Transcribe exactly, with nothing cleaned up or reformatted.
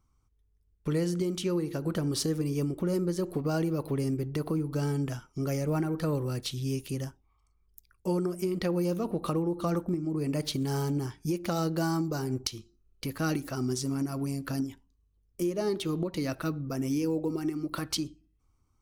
Pulezidenti Yoweri Kaguta Museveni ye mukulembeze ku baali bakulembeddeko Uganda nga yalwana lutalo lwa kiyeekera. Ono entawe yava ku kalulu ka lukumi mu lwenda kinaana ye kaagamba nti tekaali ka mazima na bwenkanya era nti Obote yakabba ne yeewogoma ne mukati.